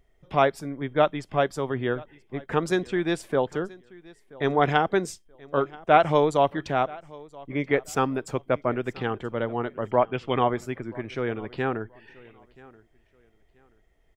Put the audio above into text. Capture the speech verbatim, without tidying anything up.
pipes, and we've got these pipes over here. It comes in through this filter, and what happens, or that hose off your tap, you can get some that's hooked up under the counter, but I want it, I brought this one obviously because we couldn't show you under the counter.